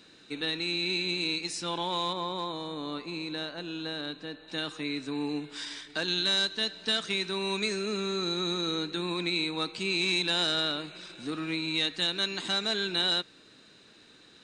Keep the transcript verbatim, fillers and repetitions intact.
بني إسرائيل ألا تتخذوا ألا تتخذوا من دوني وكيلا ذرية من حملنا